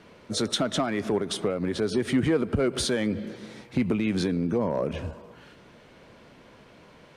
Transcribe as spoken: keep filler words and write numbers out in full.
It's a t tiny thought experiment. He says, if you hear the Pope saying he believes in God,